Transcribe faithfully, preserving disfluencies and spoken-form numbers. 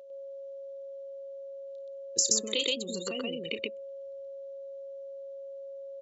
Смотреть музыкальный клип.